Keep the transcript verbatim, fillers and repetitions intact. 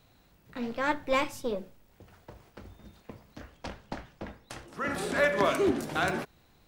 And God bless you. Prince Edward and